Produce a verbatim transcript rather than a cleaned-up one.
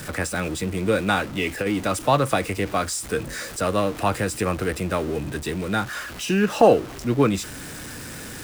Podcast 按五星评论，那也可以到 Spotify、K K Box 等找到 Podcast 地方都可以听到我们的节目。那之后，如果你